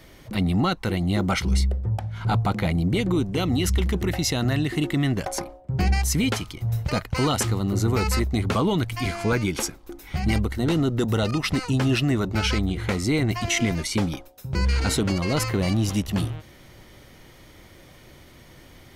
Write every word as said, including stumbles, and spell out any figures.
аниматора не обошлось. А пока они бегают, дам несколько профессиональных рекомендаций. Цветики, так ласково называют цветных баллонок их владельцы, необыкновенно добродушны и нежны в отношении хозяина и членов семьи. Особенно ласковы они с детьми.